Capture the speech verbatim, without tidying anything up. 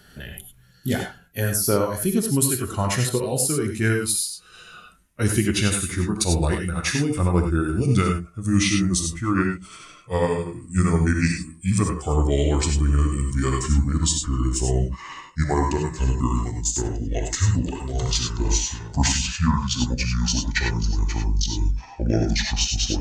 Yeah. And so I think it's mostly for contrast, but also it gives, I think, a chance for Kubrick to light naturally, kind of like Barry Lyndon, if he was shooting this in period, uh, you know, maybe even at Carnival or something in, in Vienna, if he made this a period film, he might have done it kind of Barry Lyndon style, a lot of candlelight lines, I guess, versus here he's able to use like the Chinese lanterns and a lot of those Christmas lights.